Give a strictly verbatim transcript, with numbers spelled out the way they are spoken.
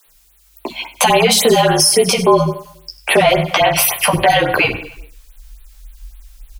Tires should have a suitable tread depth for better grip.